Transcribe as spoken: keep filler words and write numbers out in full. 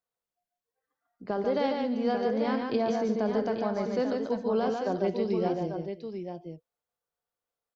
Galdera egin didatenean ea zein taldetakoa naizen futbolaz galdetu didate.